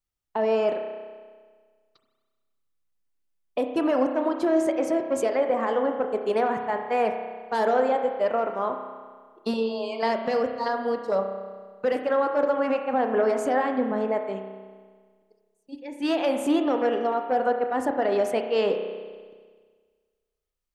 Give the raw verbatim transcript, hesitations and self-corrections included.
A ver, es que me gustan mucho ese- esos especiales de Halloween porque tiene bastantes parodias de terror, ¿no? Y la- me gustaba mucho. Pero es que no me acuerdo muy bien qué pasa, me lo voy a hacer años, imagínate. Sí, sí, en sí no me, no me acuerdo qué pasa, pero yo sé que